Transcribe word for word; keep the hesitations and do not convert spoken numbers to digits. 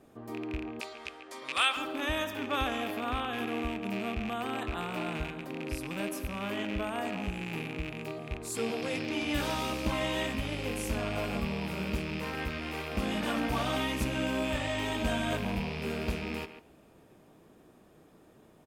Life will pass me by if I don't open up my eyes. Well, that's fine by me. So wake me up when it's not over, when I'm wiser and I'm older.